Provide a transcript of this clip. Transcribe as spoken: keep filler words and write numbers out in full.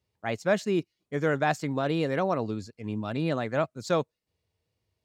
right? Especially if they're investing money and they don't want to lose any money. And like, they don't, so